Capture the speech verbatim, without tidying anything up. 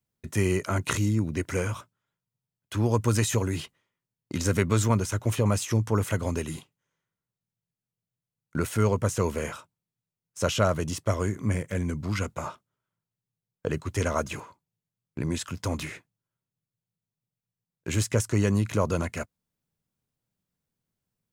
C'était un cri ou des pleurs. Tout reposait sur lui. Ils avaient besoin de sa confirmation pour le flagrant délit. Le feu repassa au vert. Sacha avait disparu, mais elle ne bougea pas. Elle écoutait la radio, les muscles tendus. Jusqu'à ce que Yannick leur donne un cap.